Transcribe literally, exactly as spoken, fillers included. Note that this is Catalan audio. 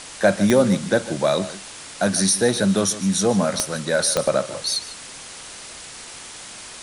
catiònic de cobalt, existeix en dos isòmers d'enllaç separables.